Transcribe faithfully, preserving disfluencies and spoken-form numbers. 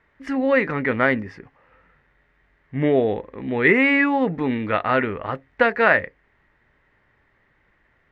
都合いい環境ないんですよ。もう、もう栄養分がある、あったかい、